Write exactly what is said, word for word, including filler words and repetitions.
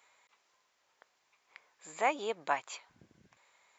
заебать